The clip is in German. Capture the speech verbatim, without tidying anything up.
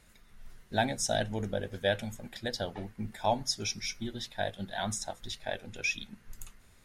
Lange Zeit wurde bei der Bewertung von Kletterrouten kaum zwischen Schwierigkeit und Ernsthaftigkeit unterschieden.